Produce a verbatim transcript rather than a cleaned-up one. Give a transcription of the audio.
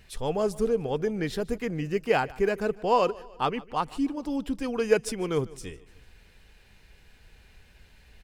ছ'মাস ধরে মদের নেশা থেকে নিজেকে আটকে রাখার পর আমি পাখির মতো উঁচুতে উড়ে যাচ্ছি মনে হচ্ছে।